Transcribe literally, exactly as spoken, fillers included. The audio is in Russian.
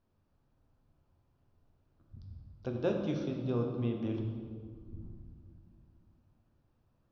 тогда тише сделать мебель